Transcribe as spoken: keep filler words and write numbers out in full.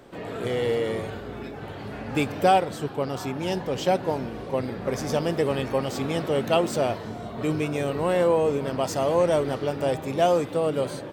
eh, dictar sus conocimientos ya con, con precisamente con el conocimiento de causa de un viñedo nuevo, de una envasadora, de una planta de destilado y todos los